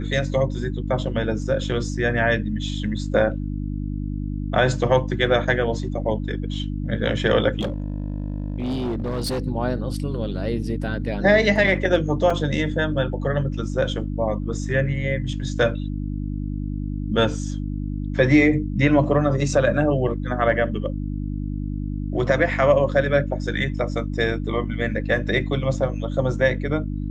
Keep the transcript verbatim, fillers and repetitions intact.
في ناس تحط زيت وبتاع عشان ما يلزقش، بس يعني عادي، مش مستاهل. عايز تحط كده حاجة بسيطة حط يا باشا، مش مش هيقول لك لا. في نوع زيت معين اصلا ولا اي زيت عادي عندك؟ أي حاجة كده بيحطوها عشان إيه، فاهم، ما المكرونة ما تلزقش في بعض، بس يعني مش مستاهل. بس فدي إيه، دي المكرونة إيه، سلقناها وركناها على جنب بقى. وتابعها بقى، وخلي بالك لحسن إيه، لحسن ت- تبقى من منك يعني. أنت إيه، كل مثلا خمس دقايق كده